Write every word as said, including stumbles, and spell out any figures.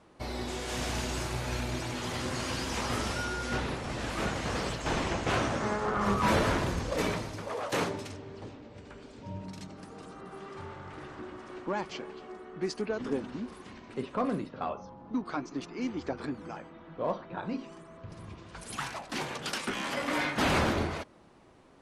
Ratchet, bist du da drin? Ich komme nicht raus. Du kannst nicht ewig da drin bleiben. Doch, kann ich.